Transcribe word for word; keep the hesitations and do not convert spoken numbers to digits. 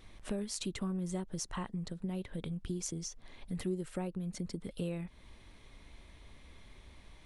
First, he tore Mazeppa's patent of knighthood in pieces and threw the fragments into the air.